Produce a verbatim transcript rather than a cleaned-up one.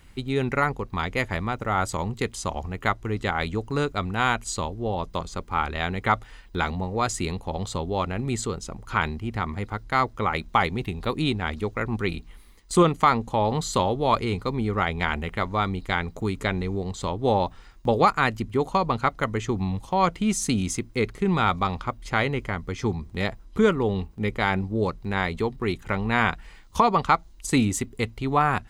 ที่ยื่นร่างกฎหมายแก้ไขมาตราสองร้อยเจ็ดสิบสองนะครับเพื่อจะยกเลิกอำนาจสวต่อสภาแล้วนะครับหลังมองว่าเสียงของสวนั้นมีส่วนสำคัญที่ทำให้พรรคก้าวไกลไปไม่ถึงเก้าอี้นายกรัฐมนตรีส่วนฝั่งของสวเองก็มีรายงานนะครับว่ามีการคุยกันในวงสวบอกว่าอาจหยิบยกข้อบังคับการประชุมข้อที่สี่สิบเอ็ดขึ้นมาบังคับใช้ในการประชุมเนี่ยเพื่อลงในการโหวตนายกรัฐมนตรีครั้งหน้าข้อบังคับสี่สิบเอ็ดที่ว่า